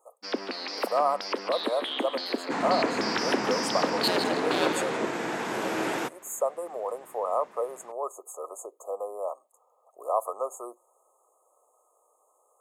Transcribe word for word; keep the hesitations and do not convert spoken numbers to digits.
If not, we'd love to have you come and visit us. Each Sunday morning for our praise and worship service at ten a.m. We offer nursery...